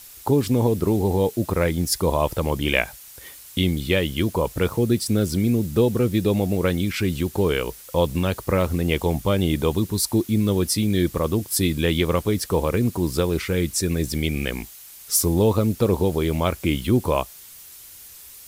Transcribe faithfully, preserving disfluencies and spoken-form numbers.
кожного другого українського автомобіля. Ім'я ЮКО приходить на зміну добре відомому раніше ЮКОІЛ, однак прагнення компанії до випуску інноваційної продукції для європейського ринку залишається незмінним. Слоган торгової марки ЮКО